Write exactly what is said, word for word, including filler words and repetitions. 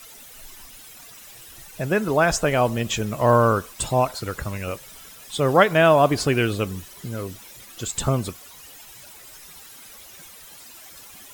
And then the last thing I'll mention are talks that are coming up. So right now, obviously, there's um, you know, just tons of